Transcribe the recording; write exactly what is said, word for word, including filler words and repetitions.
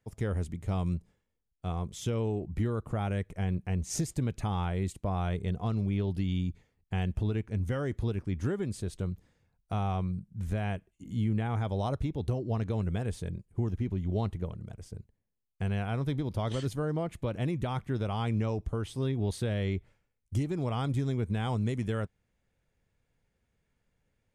healthcare has become um, so bureaucratic and and systematized by an unwieldy and politic and very politically driven system um, that you now have a lot of people don't want to go into medicine who are the people you want to go into medicine. And I don't think people talk about this very much, but any doctor that I know personally will say, given what I'm dealing with now, and maybe they're at